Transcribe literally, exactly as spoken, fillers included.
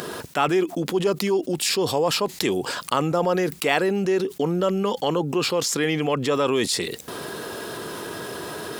তাদের উপজাতীয় উৎস হওয়া সত্ত্বেও আন্দামানের ক্যারেনদের অন্যান্য অনগ্রসর শ্রেণীর মর্যাদা রয়েছে।